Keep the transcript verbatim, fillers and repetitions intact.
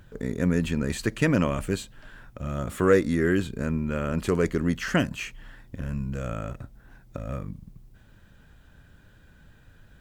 image, and they stick him in office uh, for eight years and uh, until they could retrench. And uh, uh,